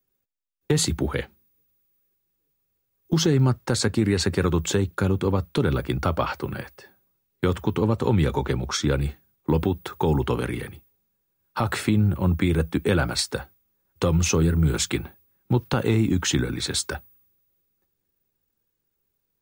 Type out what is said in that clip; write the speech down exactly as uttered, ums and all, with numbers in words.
Esipuhe. Useimmat tässä kirjassa kerrotut seikkailut ovat todellakin tapahtuneet. Jotkut ovat omia kokemuksiani, loput koulutoverieni. Huck Finn on piirretty elämästä, Tom Sawyer myöskin, mutta ei yksilöllisestä.